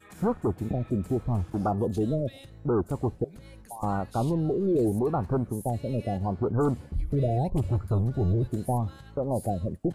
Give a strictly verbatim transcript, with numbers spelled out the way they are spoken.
Trước để chúng ta cùng chia sẻ, cùng bàn luận với nhau để cho cuộc sống và cá nhân mỗi người, mỗi bản thân chúng ta sẽ ngày càng hoàn thiện hơn. Từ đó thì cuộc sống của mỗi chúng ta sẽ ngày càng hạnh phúc